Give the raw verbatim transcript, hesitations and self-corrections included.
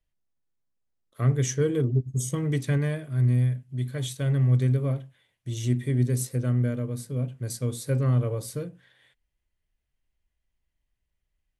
Kanka şöyle Lotus'un bir tane hani birkaç tane modeli var. Bir jipi bir de sedan bir arabası var. Mesela o sedan arabası